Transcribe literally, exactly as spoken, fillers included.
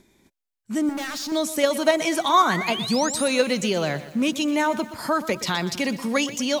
The national sales event is on at your Toyota dealer, making now the perfect time to get a great deal